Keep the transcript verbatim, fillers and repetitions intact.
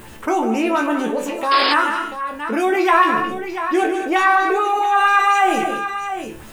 พรุ่งนี้วันมันหยุดราชการนะรู้หรือยังหยุดยาวด้วย